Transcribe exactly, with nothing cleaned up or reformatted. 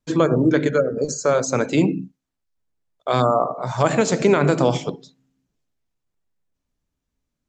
طفلة جميلة كده لسه سنتين. آه هو احنا شاكين إن عندها توحد.